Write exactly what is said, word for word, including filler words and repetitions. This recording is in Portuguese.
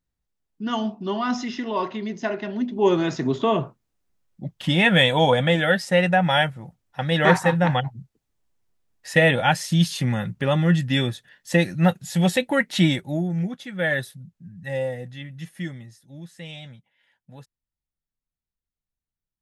Não, não assisti Loki. Me disseram que é muito boa, né? Você gostou? O quê, velho? Ô, é a melhor série da Marvel. A melhor série da Marvel. Sério, assiste, mano. Pelo amor de Deus. Cê- na- se você curtir o multiverso é, de, de filmes, o U C M,